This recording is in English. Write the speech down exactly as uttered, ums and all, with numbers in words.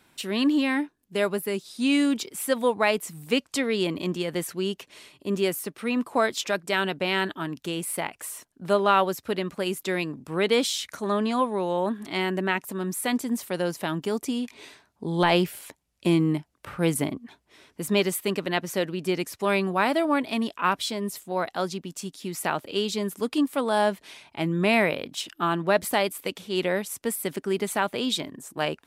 Shireen here. There was a huge civil rights victory in India this week. India's Supreme Court struck down a ban on gay sex. The law was put in place during British colonial rule, and the maximum sentence for those found guilty, life in prison. This made us think of an episode we did exploring why there weren't any options for L G B T Q South Asians looking for love and marriage on websites that cater specifically to South Asians, like